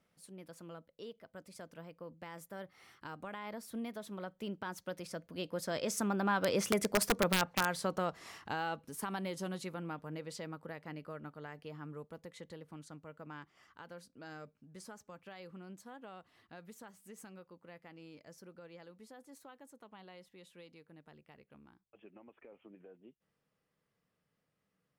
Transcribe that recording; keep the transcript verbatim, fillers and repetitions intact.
शून्य दशमलव एक प्रतिशत रहेको ब्याज दर बढाएर शून्य दशमलव तीन पाँच प्रतिशत पुगेको छ। यस सम्बन्धमा अब यसले चाहिँ कस्तो प्रभाव पार्छ त सामान्य जनजीवनमा भन्ने विषयमा कुराकानी गर्नको लागि हाम्रो प्रत्यक्ष टेलिफोन सम्पर्कमा आदर्श विश्वास भट्टराई हुनुहुन्छ र विश्वासजीसँगको कुराकानी सुरु गरिहालौँ। विश्वासजी, स्वागत छ तपाईँलाई एसपीएस रेडियोको नेपाली कार्यक्रममा। हजुर, नमस्कार सुनिताजी।